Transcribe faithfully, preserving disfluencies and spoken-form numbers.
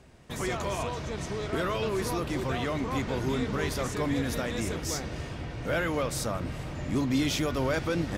For your cause. We're always looking for young people who embrace our communist ideals. Very well, son. You'll be issued a weapon